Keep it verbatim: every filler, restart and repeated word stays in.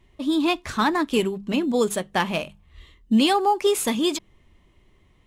नहीं है खाना के रूप में बोल सकता है। नियमों की सही